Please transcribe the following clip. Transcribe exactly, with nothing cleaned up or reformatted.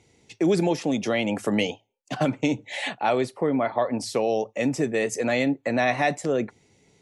It was emotionally draining for me. I mean, I was pouring my heart and soul into this, and I and I had to like